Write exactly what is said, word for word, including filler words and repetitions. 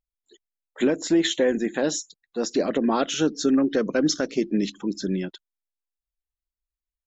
Plötzlich stellen sie fest, dass die automatische Zündung der Bremsraketen nicht funktioniert.